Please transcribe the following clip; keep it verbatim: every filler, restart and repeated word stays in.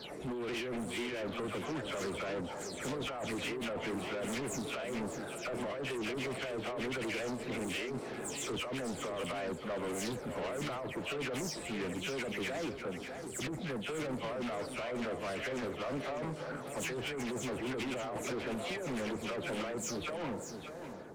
Nur irgendwie ein Protokollzahlzeit. fünfundzwanzig Zehner-Filter, müssen zeigen, dass wir heute die Möglichkeit haben, über die Grenzen hingegen zusammenzuarbeiten. Aber wir müssen vor allem auch die Bürger mitziehen, die Bürger begeistern. Wir müssen den Bürgern vor allem auch zeigen, dass wir ein schönes Land haben. Und deswegen müssen wir es immer wieder auch präsentieren. Wir müssen das den Leuten sagen.